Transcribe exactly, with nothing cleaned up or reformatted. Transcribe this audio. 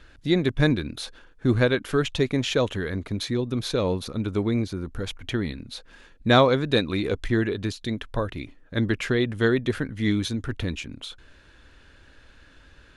The Independents, who had at first taken shelter and concealed themselves under the wings of the Presbyterians, now evidently appeared a distinct party, and betrayed very different views and pretensions.